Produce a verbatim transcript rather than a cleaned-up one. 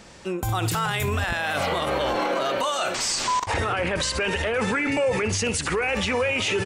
On time as well, uh, books. I have spent every moment since graduation